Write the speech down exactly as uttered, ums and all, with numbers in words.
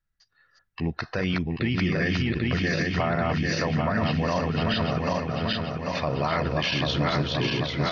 pelo que tenho o privilégio de participar à missão mais nobre, falar de Jesus.